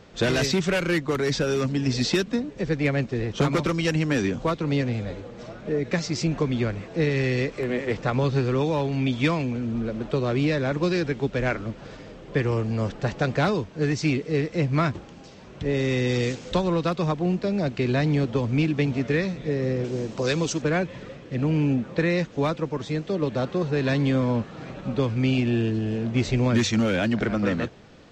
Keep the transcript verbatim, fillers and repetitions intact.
O sea, la cifra récord esa de dos mil diecisiete... Efectivamente. Son cuatro millones y medio. Cuatro millones y medio. Eh, casi cinco millones. Eh, estamos, desde luego, a un millón todavía largo de recuperarlo. Pero no está estancado. Es decir, eh, es más, eh, todos los datos apuntan a que el año dos mil veintitrés eh, podemos superar en un tres a cuatro por ciento los datos del año dos mil diecinueve. diecinueve, año prepandemia.